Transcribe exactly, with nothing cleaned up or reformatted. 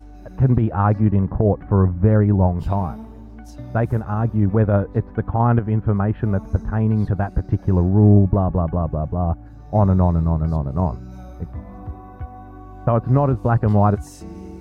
can be argued in court for a very long time. They can argue whether it's the kind of information that's pertaining to that particular rule, blah, blah, blah, blah, blah, on and on and on and on and on. It's, so it's not as black and white as